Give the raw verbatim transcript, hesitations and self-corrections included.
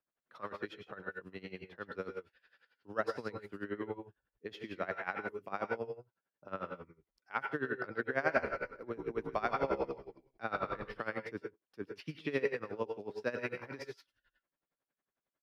conversation partner for me in terms of wrestling through issues I had with the Bible. Um, after undergrad, with, with Bible uh, and trying to, to teach it in a local setting, I just